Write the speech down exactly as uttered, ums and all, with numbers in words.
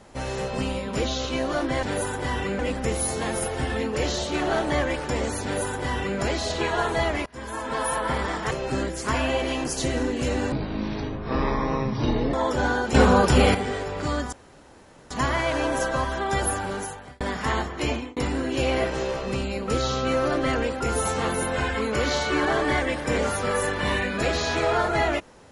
We wish you a Merry Christmas. We wish you a Merry Christmas. We wish you a Merry Christmas and good tidings to you. All of your get good tidings for Christmas and a Happy New Year. We wish you a Merry Christmas. We wish you a Merry Christmas. We wish you a Merry